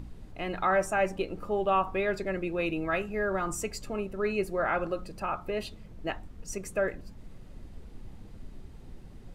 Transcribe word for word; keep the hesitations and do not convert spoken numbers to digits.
and R S I is getting cooled off. Bears are going to be waiting right here around six twenty-three is where I would look to top fish. That six thirty.